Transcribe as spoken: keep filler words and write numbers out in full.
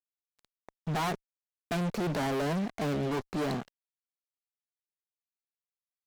Baht, N T dollar, and rupiah.